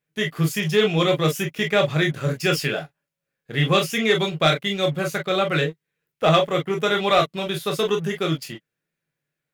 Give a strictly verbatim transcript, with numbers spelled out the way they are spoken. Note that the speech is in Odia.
ଅତି ଖୁସି ଯେ ମୋର ପ୍ରଶିକ୍ଷିକା ଭାରି ଧୈର୍ଯ୍ୟଶୀଳା। ରିଭର୍ସିଂ ଏବଂ ପାର୍କିଂ ଅଭ୍ୟାସ କଲାବେଳେ ତାହା ପ୍ରକୃତରେ ମୋର ଆତ୍ମବିଶ୍ୱାସ ବୃଦ୍ଧି କରୁଛି।